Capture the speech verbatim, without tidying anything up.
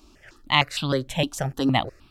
actually take something that